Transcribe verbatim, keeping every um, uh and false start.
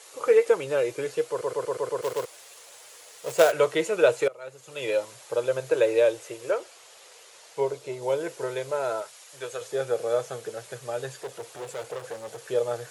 Cogería caminar y te decía por, por, por, por, por, por, por. O sea, lo que dices de las ciudades es una idea. Probablemente la idea del siglo. Porque igual el problema de usar sillas de ruedas, aunque no estés mal, es que tus pies se atrofian, no tus piernas